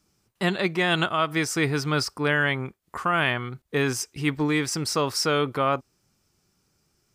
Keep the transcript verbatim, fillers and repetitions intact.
And again, obviously his most glaring crime is he believes himself so god